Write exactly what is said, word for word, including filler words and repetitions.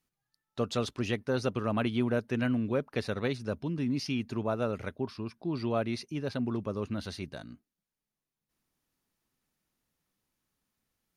Tots els projectes de programari lliure tenen un web que serveix de punt d'inici i trobada dels recursos que usuaris i desenvolupadors necessiten.